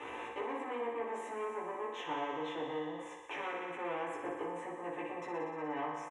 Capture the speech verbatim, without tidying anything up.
It was made up of a series of little childish events, charming for us but insignificant to anyone else.